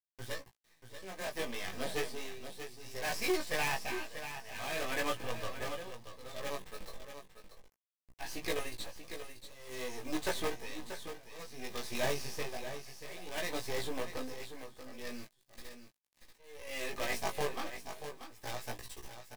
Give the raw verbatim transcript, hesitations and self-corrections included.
No sé, es una creación mía, no sé si, no sé si será así o será así. A ver, lo veremos pronto, veremos pronto, lo veremos pronto, veremos pronto. Así que lo dicho, así que lo dicho. Eh, mucha suerte, mucha suerte. Si que consigáis ese, ese lugar y consigáis un montón de, un montón bien, bien eh, con esta forma, con esta forma, está bastante chula, bastante.